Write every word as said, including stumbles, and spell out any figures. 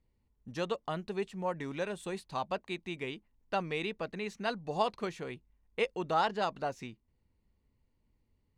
ਜਦੋਂ ਅੰਤ ਵਿੱਚ ਮਾਡਿਊਲਰ ਰਸੋਈ ਸਥਾਪਤ ਕੀਤੀ ਗਈ ਤਾਂ ਮੇਰੀ ਪਤਨੀ ਇਸ ਨਾਲ ਬਹੁਤ ਖੁਸ਼ ਹੋਈ। ਇਹ ਉਦਾਰ ਜਾਪਦਾ ਸੀ!